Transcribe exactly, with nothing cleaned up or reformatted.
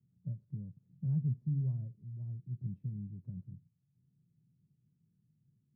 that skill. And I can see why why it can change your country.